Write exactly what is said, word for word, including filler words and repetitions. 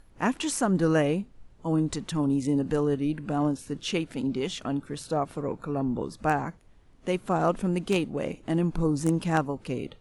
After some delay, owing to Tony's inability to balance the chafing dish on Cristoforo Colombo's back, they filed from the gateway, an imposing cavalcade.